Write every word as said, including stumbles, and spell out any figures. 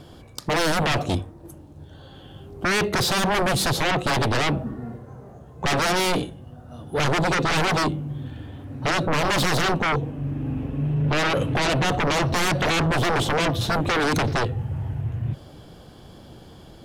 मैंने यहाँ बात की तो एक साहब ने मुझसे सवाल किया कि जनाब कादियानी वहदत के तहत ही हज़रत मोहम्मद सल्लल्लाहु अलैहि वसल्लम को और कुरान पाक को मानते हैं तो आप मुझे मुसलमान तस्लीम क्यों नहीं करते?